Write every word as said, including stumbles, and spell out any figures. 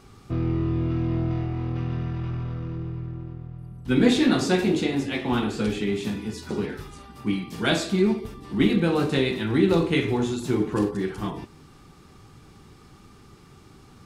The mission of Second Chance Equine Association is clear. We rescue, rehabilitate, and relocate horses to appropriate homes.